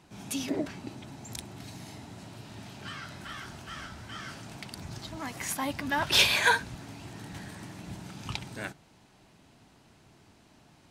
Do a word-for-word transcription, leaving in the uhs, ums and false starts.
deep. I'm like psych about you.